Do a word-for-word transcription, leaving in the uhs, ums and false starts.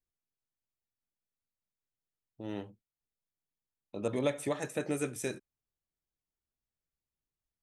امم ده بيقول لك في واحد فات نزل بس.